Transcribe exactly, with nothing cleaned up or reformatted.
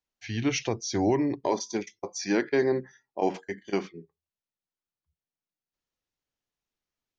viele Stationen aus den Spaziergängen aufgegriffen.